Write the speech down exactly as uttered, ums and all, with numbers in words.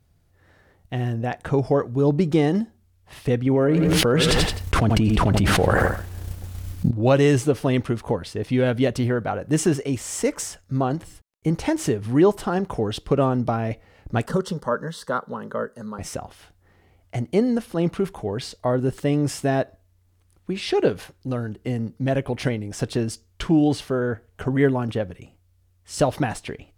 And that cohort will begin February first, twenty twenty-four. What is the Flameproof course? If you have yet to hear about it, this is a six-month intensive real-time course put on by my coaching partner, Scott Weingart, and myself. And in the Flameproof course are the things that we should have learned in medical training, such as tools for career longevity, self-mastery,